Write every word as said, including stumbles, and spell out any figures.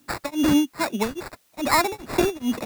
spending, cut waste, and automate savings